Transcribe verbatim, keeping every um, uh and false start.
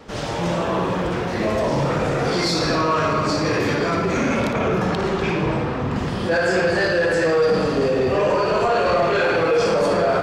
Grazie Presidente.